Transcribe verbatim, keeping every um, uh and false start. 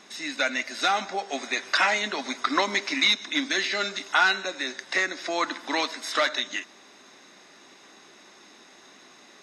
She is an example of the kind of economic leap envisioned under the tenfold growth strategy.